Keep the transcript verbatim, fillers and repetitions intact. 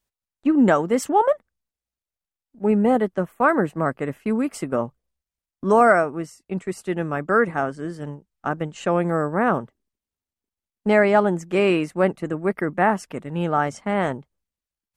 You know this woman? We met at the farmer's market a few weeks ago. Laura was interested in my birdhouses, and I've been showing her around. Mary Ellen's gaze went to the wicker basket in Eli's hand.